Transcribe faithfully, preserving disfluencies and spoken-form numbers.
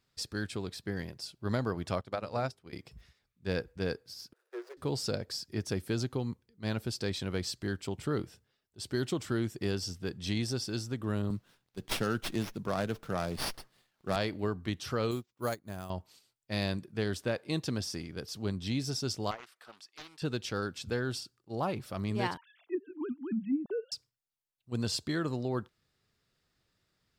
spiritual experience. Remember, we talked about it last week, that that physical sex, it's a physical manifestation of a spiritual truth. The spiritual truth is that Jesus is the groom, the church is the bride of Christ, right? We're betrothed right now, and there's that intimacy. That's when Jesus' life comes into the church, there's life. I mean, yeah. when, when Jesus, when the Spirit of the Lord